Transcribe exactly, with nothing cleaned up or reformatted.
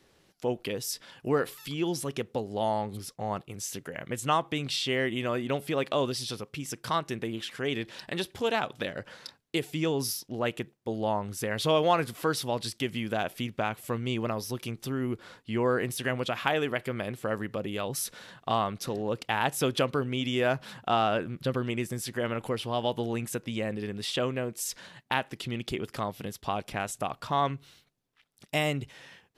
focus where it feels like it belongs on Instagram. It's not being shared, you know, you don't feel like, oh, this is just a piece of content that you just created and just put out there. It feels like it belongs there. So I wanted to, first of all, just give you that feedback from me when I was looking through your Instagram, which I highly recommend for everybody else um, to look at. So Jumper Media, uh, Jumper Media's Instagram, and of course, we'll have all the links at the end and in the show notes at the communicate with confidence podcast dot com. And